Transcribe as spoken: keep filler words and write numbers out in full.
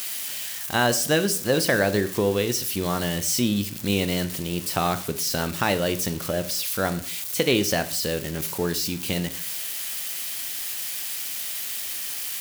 Uh, so those those are other cool ways if you want to see me and Anthony talk with some highlights and clips from today's episode. And of course, you can